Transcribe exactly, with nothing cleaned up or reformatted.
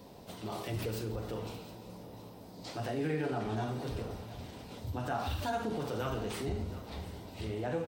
まあ、勉強すること、またいろいろな学ぶこと、また働くことなどですね、えー、やる